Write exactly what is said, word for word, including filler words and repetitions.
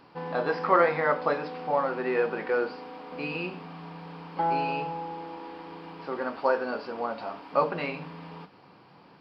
Now this chord right here, I've played this before in a video, but it goes E, E. So we're going to play the notes in one time. Open E,